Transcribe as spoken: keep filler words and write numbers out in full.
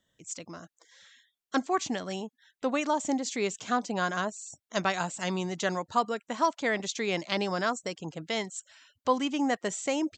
stigma. Unfortunately, the weight loss industry is counting on us, and by us I mean the general public, the healthcare industry, and anyone else they can convince, believing that the same